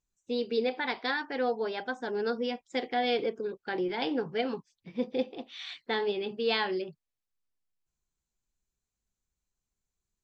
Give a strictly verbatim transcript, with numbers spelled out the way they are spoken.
Sí, vine para acá, pero voy a pasarme unos días cerca de, de tu localidad y nos vemos. También es viable.